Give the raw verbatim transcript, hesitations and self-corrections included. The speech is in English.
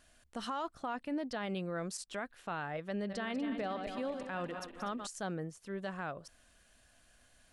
The hall clock in the dining room struck five, and the dining bell pealed out its prompt summons through the house.